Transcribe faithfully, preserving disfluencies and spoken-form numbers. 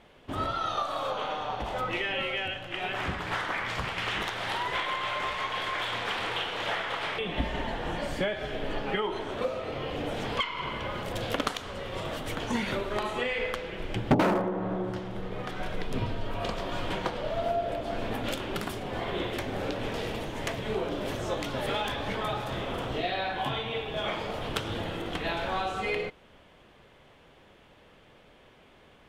You got it, you got it, you got it. Set, go. Go, Frosty. Yeah, all you need to know. Yeah, Frosty.